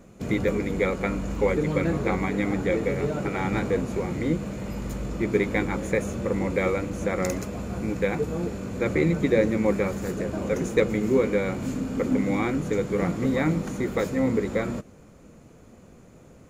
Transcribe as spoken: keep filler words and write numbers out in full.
tidak meninggalkan kewajiban utamanya menjaga anak-anak dan suami, diberikan akses permodalan secara mudah. Tapi ini tidak hanya modal saja, tapi setiap minggu ada pertemuan silaturahmi yang sifatnya memberikan